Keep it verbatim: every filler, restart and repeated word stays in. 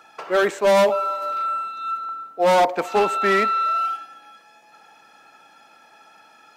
very slow, or up to full speed.